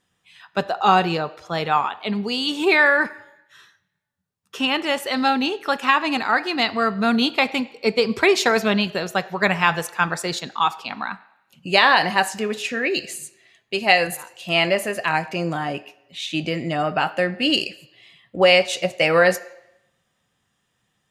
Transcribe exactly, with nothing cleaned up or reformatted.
But the audio played on. And we hear Candace and Monique like having an argument where Monique, I think, I'm pretty sure it was Monique that was like, we're going to have this conversation off camera. Yeah, and it has to do with Charrisse because yeah. Candace is acting like she didn't know about their beef, which if they were as